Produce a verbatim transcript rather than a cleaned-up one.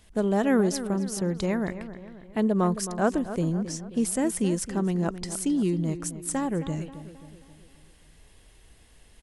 The letter is from Sir Derek, and amongst other things, he says he is coming up to see you next Saturday.